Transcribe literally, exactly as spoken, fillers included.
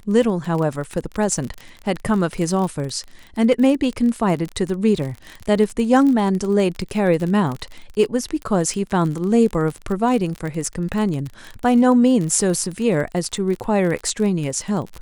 Little, however, for the present, had come of his offers, and it may be confided to the reader that if the young man delayed to carry them out, it was because he found the labour of providing for his companion by no means so severe as to require extraneous help.